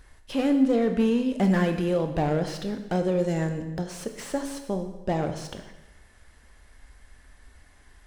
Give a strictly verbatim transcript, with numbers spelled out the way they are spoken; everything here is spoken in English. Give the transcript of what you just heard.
Can there be an ideal barrister other than a successful barrister?